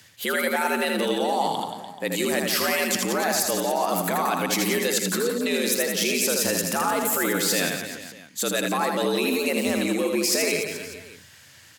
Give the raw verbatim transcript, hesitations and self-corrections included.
hearing about it in the law, that you had transgressed the law of God, but you hear this good news that Jesus has died for your sin, so that by believing in him you will be saved.